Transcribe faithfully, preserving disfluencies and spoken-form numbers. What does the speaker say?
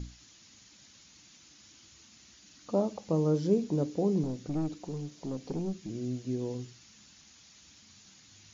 как положить напольную плитку смотреть видео